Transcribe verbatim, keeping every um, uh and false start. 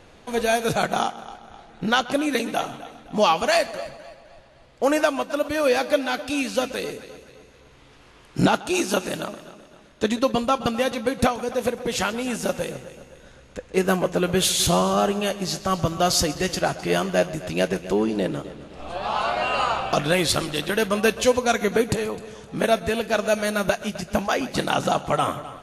वजाए तो साडा नक नहीं रहिंदा। मुहावरा एक उन्हें दा मतलब यह होया कि नक की इज्जत है, नक की इज्जत है ना। तो जो बंदा बंदियां च बैठा होवे तो फिर पेशानी इज्जत है। तो यदा मतलब है सारिया इज्जत बंदा सजदे च रख के आंदा दित्तियां ते तू ही ने ना। और नहीं समझे जेड़े बंदे चुप करके बैठे हो, मेरा दिल करदा मैं इन्हां दा इज्तमाई जनाजा पढ़ा।